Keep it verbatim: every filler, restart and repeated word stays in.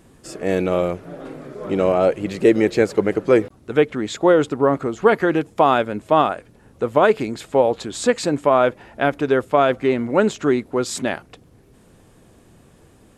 And, uh, you know, uh, he just gave me a chance to go make a play. The victory squares the Broncos' record at five and five. The Vikings fall to six and five after their five-game win streak was snapped.